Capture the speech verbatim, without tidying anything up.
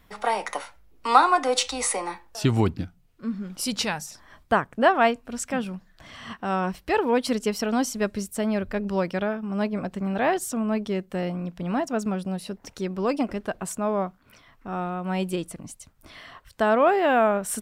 проектов. Мама, дочки и сына. Сегодня. Угу. Сейчас. Так, давай, расскажу. В первую очередь я все равно себя позиционирую как блогера. Многим это не нравится, многие это не понимают, возможно, но все-таки блогинг — это основа моей деятельности. Второе,